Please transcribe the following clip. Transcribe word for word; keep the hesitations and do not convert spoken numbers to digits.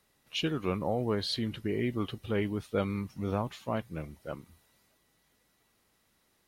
Children always seem to be able to play with them without frightening them.